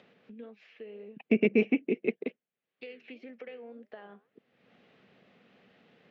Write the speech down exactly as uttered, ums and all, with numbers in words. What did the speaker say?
No sé. Qué difícil pregunta.